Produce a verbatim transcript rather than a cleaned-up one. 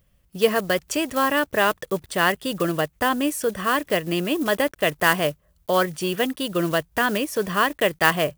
यह बच्चे द्वारा प्राप्त उपचार की गुणवत्ता में सुधार करने में मदद करता है और जीवन की गुणवत्ता में सुधार करता है।